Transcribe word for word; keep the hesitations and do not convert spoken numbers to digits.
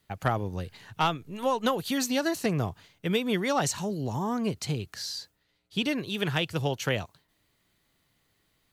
Probably. Um, well, no, here's the other thing, though. It made me realize how long it takes. He didn't even hike the whole trail.